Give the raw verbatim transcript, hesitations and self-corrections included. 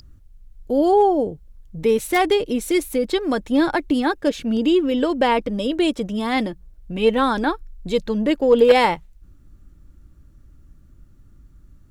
ओह्! देसै दे इस हिस्से च मतियां हट्टियां कश्मीरी विलो बैट नेईं बेचदियां हैन। में र्हान आं जे तुं'दे कोल एह् है।